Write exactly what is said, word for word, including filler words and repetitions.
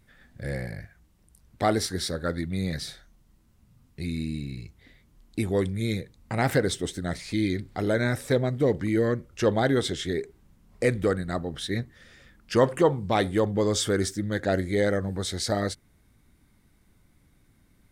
Ε, πάλι στις ακαδημίες οι, οι γονείς, ανάφερες το στην αρχή, αλλά είναι ένα θέμα το οποίο και ο Μάριος έχει έντονη άποψη. Και όποιον παγιόν ποδοσφαιριστή με καριέρα όπως εσάς